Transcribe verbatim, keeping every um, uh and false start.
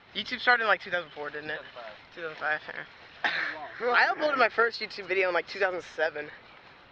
YouTube started in like two thousand four, didn't it? two thousand five. two thousand five, yeah. I uploaded my first YouTube video in like two thousand seven.